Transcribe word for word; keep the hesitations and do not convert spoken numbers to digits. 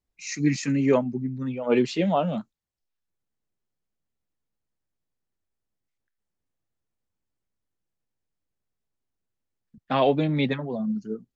şu gün şunu yiyorum, bugün bunu yiyorum. Öyle bir şey mi var mı? Aa, o benim midemi bulandırıyor.